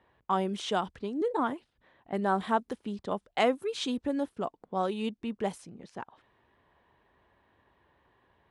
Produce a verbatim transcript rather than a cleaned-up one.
I am sharpening the knife, and I'll have the feet off every sheep in the flock while you'd be blessing yourself."